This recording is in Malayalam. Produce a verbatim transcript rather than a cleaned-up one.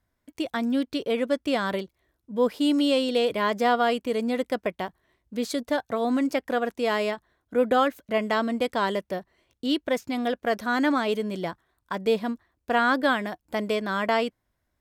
ആയിരത്തിഅഞ്ഞൂറ്റിഎഴുപത്തിആറിൽ ബൊഹീമിയയിലെ രാജാവായി തിരഞ്ഞെടുക്കപ്പെട്ട വിശുദ്ധ റോമൻ ചക്രവർത്തിയായ റുഡോൾഫ് രണ്ടാമൻറെ കാലത്ത് ഈ പ്രശ്നങ്ങൾ പ്രധാനമായിരുന്നില്ല, അദ്ദേഹം പ്രാഗാണ് തൻറെ നാടായി